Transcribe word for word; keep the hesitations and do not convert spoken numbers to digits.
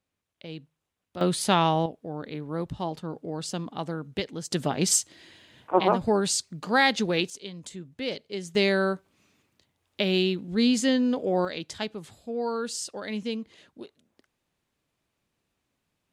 a bosal or a rope halter or some other bitless device, uh-huh. and the horse graduates into bit. Is there a reason or a type of horse or anything?